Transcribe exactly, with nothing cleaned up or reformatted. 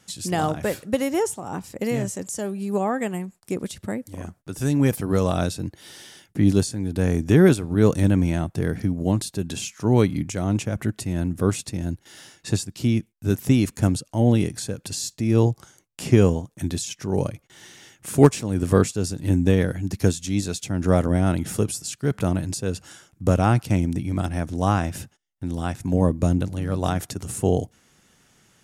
It's just no, life. but but it is life. It yeah. is, and so you are going to get what you pray for. Yeah, but the thing we have to realize, and for you listening today, there is a real enemy out there who wants to destroy you. John chapter ten, verse ten says the key, the thief comes only except to steal, kill, and destroy. Fortunately, the verse doesn't end there, because Jesus turns right around and he flips the script on it and says, "But I came that you might have life, and life more abundantly," or life to the full.